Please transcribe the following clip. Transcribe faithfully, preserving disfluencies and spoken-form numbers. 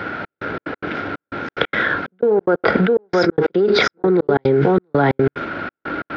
Довод. Довод смотреть онлайн. Онлайн.